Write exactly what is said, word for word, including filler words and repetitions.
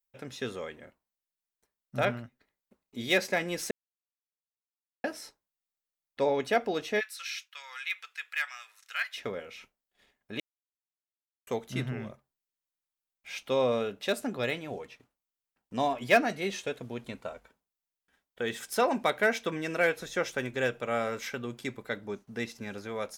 в этом сезоне. Так? Мгм. Если они с СС, то у тебя получается, что либо ты прямо вдрачиваешь, либо кусок Мгм. титула. Что, честно говоря, не очень. Но я надеюсь, что это будет не так. То есть, в целом, пока что мне нравится все, что они говорят про Shadow Keep и как будет Destiny развиваться